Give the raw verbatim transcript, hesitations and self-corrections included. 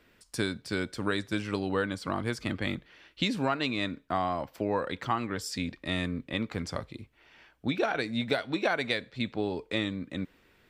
to to to raise digital awareness around his campaign. He's running in uh, for a Congress seat in in Kentucky. We gotta you got we gotta get people in in